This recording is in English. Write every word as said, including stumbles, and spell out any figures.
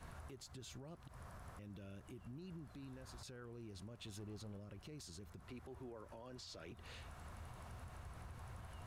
It's disruptive, and uh, it needn't be necessarily as much as it is in a lot of cases. If the people who are on site